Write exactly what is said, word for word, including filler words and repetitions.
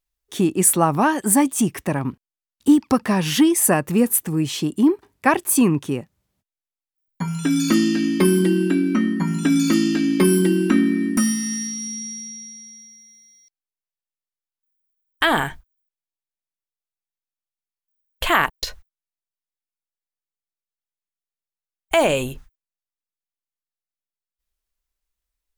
и слова за диктором и покажи соответствующие им картинки. A. Cat. A.